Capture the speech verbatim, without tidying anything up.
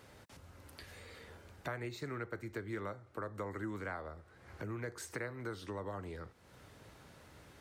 Va néixer en una petita vila prop del riu Drava, en un extrem d'Eslavònia.